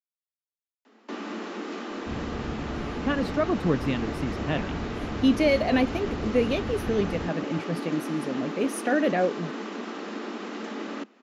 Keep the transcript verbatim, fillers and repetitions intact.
He kind of struggled towards the end of the season, hadn't he? He did, and I think the Yankees really did have an interesting season. Like, they started out